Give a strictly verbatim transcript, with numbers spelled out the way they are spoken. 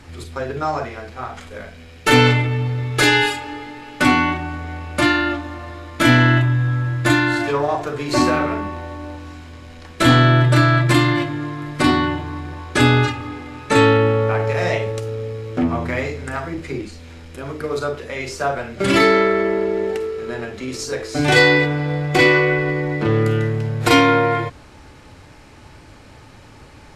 Just play the melody on top there. Still off the B seven. Back to A. Okay, and that repeats. Then it goes up to A seven, and then a D six.